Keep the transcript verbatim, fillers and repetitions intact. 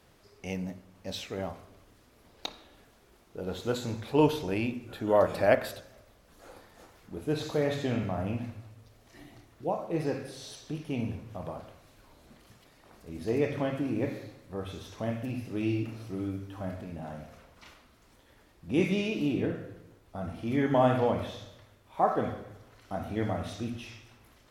in Israel. Let us listen closely to our text with this question in mind. What is it speaking about? Isaiah twenty-eight, verses twenty-three through twenty-nine. Give ye ear, and hear my voice. Hearken, and hear my speech.